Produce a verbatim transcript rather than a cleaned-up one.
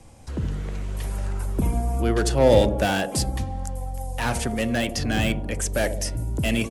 We were told that after midnight tonight, expect anything